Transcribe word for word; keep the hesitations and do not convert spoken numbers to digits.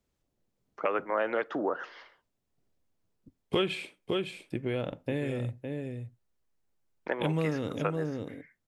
Por causa que não é, não é tua. Pois, pois, tipo, é, É, é, é é é uma maluquice uma, é pensar nisso. uma,